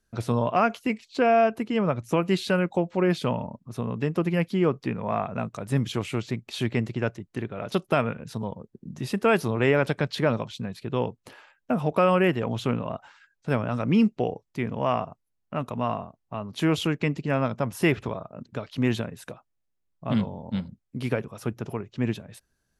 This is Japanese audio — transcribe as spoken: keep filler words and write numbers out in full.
なんかそのアーキテクチャ的にもなんかトラディショナルコーポレーション、その伝統的な企業っていうのはなんか全部少々集権的だって言ってるから、ちょっと多分そのディセントライズのレイヤーが若干違うのかもしれないですけど、なんか他の例で面白いのは、例えばなんか民法っていうのは、なんかまあ、あの中央集権的な、なんか多分政府とかが決めるじゃないですか。あの、うんうん、議会とかそういったところで決めるじゃないですか。